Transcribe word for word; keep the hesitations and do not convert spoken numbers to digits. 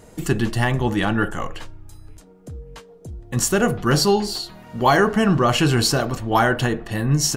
To detangle the undercoat. Instead of bristles, wire pin brushes are set with wire type pins